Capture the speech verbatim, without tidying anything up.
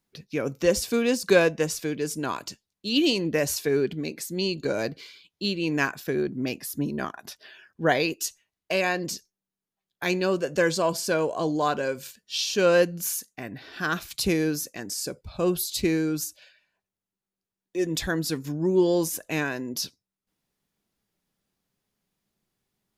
You know, this food is good, this food is not. Eating this food makes me good. Eating that food makes me not, right? And I know that there's also a lot of shoulds and have tos and supposed tos in terms of rules and